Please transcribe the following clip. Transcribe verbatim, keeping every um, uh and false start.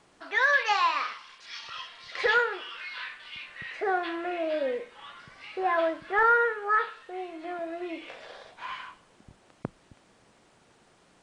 Do that. To, to me. See, I was done watching the